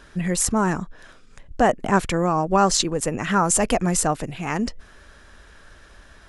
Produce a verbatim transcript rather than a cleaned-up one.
and her smile. But after all, while she was in the house, I kept myself in hand.